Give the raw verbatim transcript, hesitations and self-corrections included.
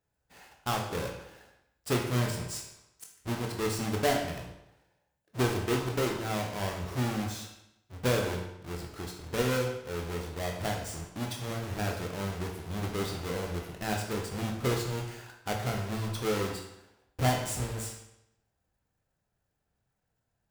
out there. Take, for instance, we went to go see the Batman. There's a big debate now on who's better. Was it Christian Bale or was it Rob Pattinson? Each one has their own different universes, their own different aspects. Me personally, I kind of lean towards Pattinson's